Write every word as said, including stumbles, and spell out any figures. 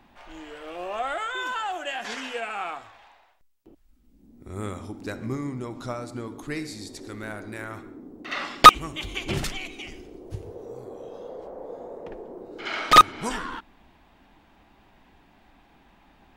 You're out of here! Uh, hope that moon don't cause no crazies to come out now. Huh. Whoa.